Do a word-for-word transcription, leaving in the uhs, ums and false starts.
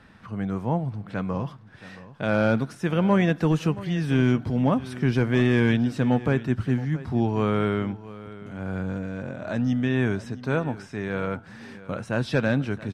premier novembre, donc la mort. Euh, donc c'est vraiment une interro surprise euh, pour moi, parce que j'avais euh, initialement pas été prévu pour euh, euh, animer euh, cette heure. Donc c'est euh, voilà, c'est un challenge que